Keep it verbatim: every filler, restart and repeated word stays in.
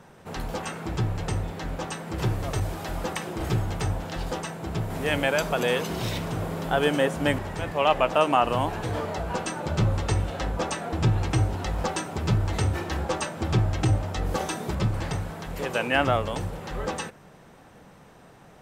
ये मेरे प्लेट, अभी मैं इसमें मैं थोड़ा बटर मार रहा हूँ। ये धनिया डाल रहा हूँ।